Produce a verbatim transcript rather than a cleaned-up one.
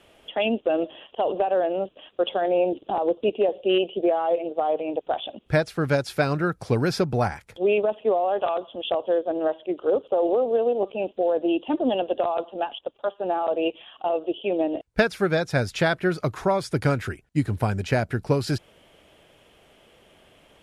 trains them to help veterans returning uh, with P T S D, T B I, anxiety, and depression. Pets for Vets founder Clarissa Black. We rescue all our dogs from shelters and rescue groups, so we're really looking for the temperament of the dog to match the personality of the human. Pets for Vets has chapters across the country. You can find the chapter closest